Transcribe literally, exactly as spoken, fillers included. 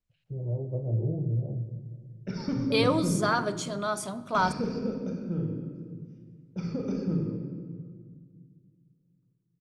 Sei lá, o vagalume, né? Eu usava, tinha, nossa, é um clássico.